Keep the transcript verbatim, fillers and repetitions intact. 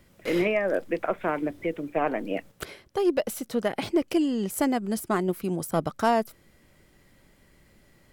إن هي بتأثر على نفسيتهم فعلا يعني. طيب ست هدى، إحنا كل سنة بنسمع إنه في مسابقات